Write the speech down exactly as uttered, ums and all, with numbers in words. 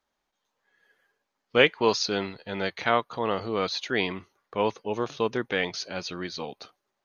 Lake Wilson and the Kaukonahua Stream both overflowed their banks as a result.